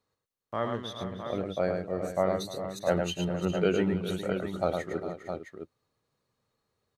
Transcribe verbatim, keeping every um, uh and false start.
Farmers can qualify for farmstead exemption when building is agricultural.